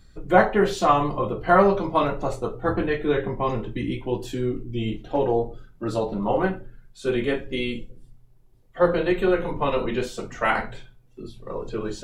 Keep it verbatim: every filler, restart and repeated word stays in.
vector sum of the parallel component plus the perpendicular component to be equal to the total resultant moment. So to get the perpendicular component, we just subtract. This is relatively simple.